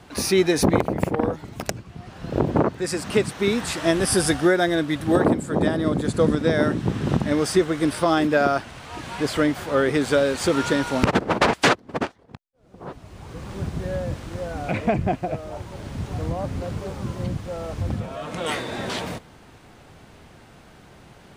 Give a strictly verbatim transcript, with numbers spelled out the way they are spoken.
See this beach before. This is Kitts Beach, and this is the grid I'm going to be working for Daniel just over there, and we'll see if we can find uh, this ring or his uh, silver chain for him.